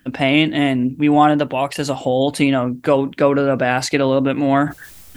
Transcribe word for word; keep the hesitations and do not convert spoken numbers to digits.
the paint, and we wanted the Bucks as a whole to, you know, go go to the basket a little bit more.